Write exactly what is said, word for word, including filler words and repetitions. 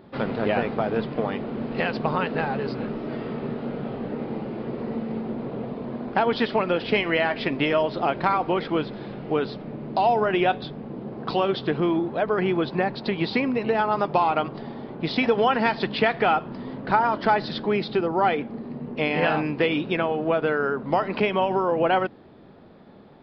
I yeah. think by this point. Yeah, it's behind that, isn't it? That was just one of those chain reaction deals. Uh, Kyle Busch was was already up close to whoever he was next to. You see him down on the bottom. You see the one has to check up. Kyle tries to squeeze to the right, and yeah. they, you know, whether Martin came over or whatever.